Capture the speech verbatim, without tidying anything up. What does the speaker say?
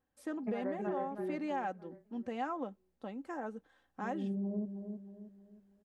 Sendo bem melhor. Feriado. Não tem aula? Tô em casa. Ai, Ju,